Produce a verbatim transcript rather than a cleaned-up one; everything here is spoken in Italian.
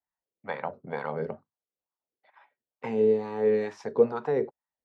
Vero, vero, vero. E secondo te